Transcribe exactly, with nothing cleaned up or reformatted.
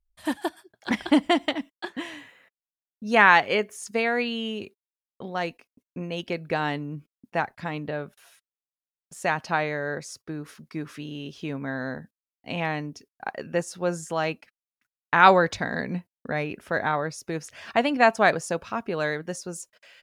Yeah, it's very like Naked Gun, that kind of satire, spoof, goofy humor. And this was like our turn, right, for our spoofs. I think that's why it was so popular. This was